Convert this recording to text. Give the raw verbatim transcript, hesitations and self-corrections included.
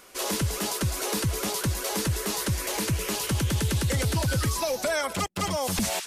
Can you talk to me? Slow down. Come on.